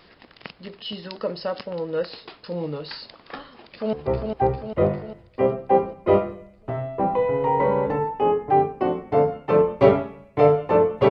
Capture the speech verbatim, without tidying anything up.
des petits os comme ça pour mon os. Pour mon os. Pour, pour, pour, pour, pour.